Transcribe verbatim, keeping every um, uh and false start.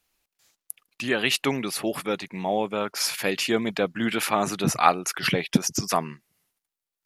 Die Errichtung des hochwertigen Mauerwerks fällt hier mit der Blütephase des Adelsgeschlechtes zusammen.